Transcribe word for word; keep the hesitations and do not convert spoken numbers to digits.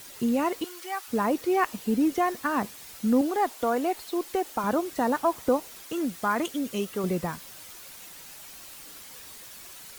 Air India flight ᱨᱮᱭᱟᱜ ᱦᱤᱨᱤᱡᱟᱱ ᱟᱨ ᱱᱳᱝᱨᱟ ᱴᱚᱭᱞᱮᱴ ᱥᱩᱨ ᱛᱮ ᱯᱟᱨᱚᱢ ᱪᱟᱞᱟᱜ ᱚᱠᱛᱚ ᱤᱧ ᱵᱟᱹᱲᱤᱡ ᱤᱧ ᱟᱹᱭᱠᱟᱹᱣ ᱞᱮᱫᱟ ᱾